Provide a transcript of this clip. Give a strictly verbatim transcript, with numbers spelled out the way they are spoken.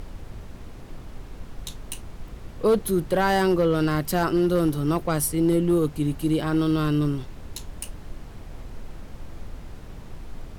Otu triangle na-acha ndụ ndụ nọkwasị n'elu okirikiri anụnụ anụnụ.